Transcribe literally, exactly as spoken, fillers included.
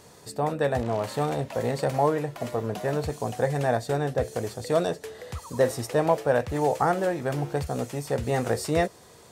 Stone de la innovación en experiencias móviles, comprometiéndose con tres generaciones de actualizaciones del sistema operativo Android. Y vemos que esta noticia es bien reciente.